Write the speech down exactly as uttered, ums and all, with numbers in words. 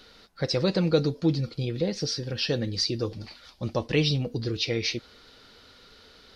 Хотя в этом году пудинг не является совершенно несъедобным, он по-прежнему удручающе